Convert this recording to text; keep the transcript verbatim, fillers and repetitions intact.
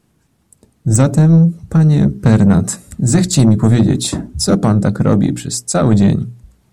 "Zatem, panie Pernat, zechciej mi powiedzieć, co pan tak robi przez cały dzień?"